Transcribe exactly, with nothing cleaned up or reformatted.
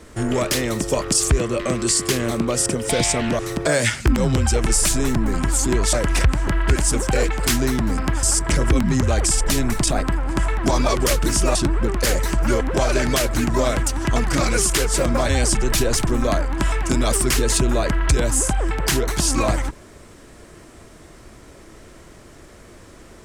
Who I am, fucks fail to understand. I must confess I'm right. Eh, no one's ever seen me. Feels like bits of egg gleaming. Cover me like skin tight. Why my rap is like shit, but eh, look, why they might be right. I'm kinda sketch, I might answer the desperate light. Then I forget you like death grips like